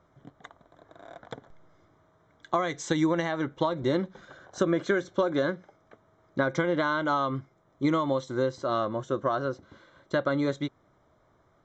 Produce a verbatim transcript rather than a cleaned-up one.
Alright, so you want to have it plugged in. So make sure it's plugged in. Now turn it on. Um, you know most of this, uh, most of the process. Tap on U S B.